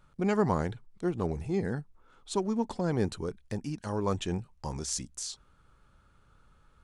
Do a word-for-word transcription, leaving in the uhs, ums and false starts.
But never mind, there's no one here, so we will climb into it and eat our luncheon on the seats.